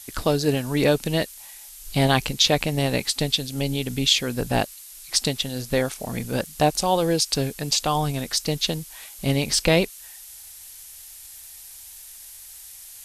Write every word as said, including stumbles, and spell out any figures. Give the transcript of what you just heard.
close it and reopen it, and I can check in that extensions menu to be sure that that extension is there for me. But that's all there is to installing an extension in Inkscape.